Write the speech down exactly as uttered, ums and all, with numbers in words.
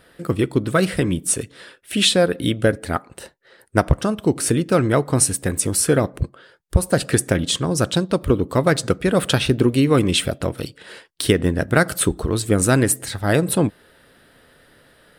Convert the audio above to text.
wieku dwaj chemicy, Fischer i Bertrand. Na początku ksylitol miał konsystencję syropu. Postać krystaliczną zaczęto produkować dopiero w czasie drugiej wojny światowej, kiedy brak cukru związany z trwającą